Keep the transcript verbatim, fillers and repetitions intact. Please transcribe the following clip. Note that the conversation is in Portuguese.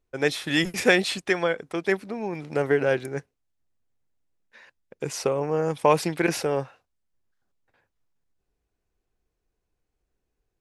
Na Netflix a gente tem uma... todo o tempo do mundo, na verdade, né? É só uma falsa impressão.